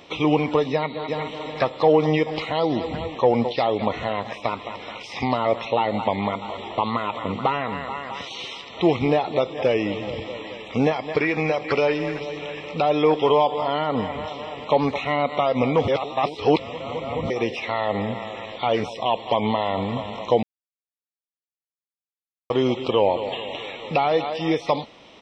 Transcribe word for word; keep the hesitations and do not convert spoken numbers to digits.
luônประหยัดตะโกนยึดเท้าโกนเจ้ามหาสัตว์สมาร์ทลายประมาทประมาทของบ้านตัวเนื้อดัดใจเนื้อเปลี่ยนเนื้อเปรย์ได้ลูกรอบอ่านกรมท่าตายมนุษย์ตัดทุดเบริชานไอสอบประมาณกรมรือกรอบได้เจียสม